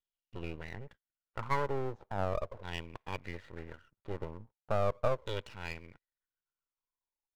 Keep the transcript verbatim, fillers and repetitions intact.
Blue Land. The holidays are a time, obviously, of giving, but also a time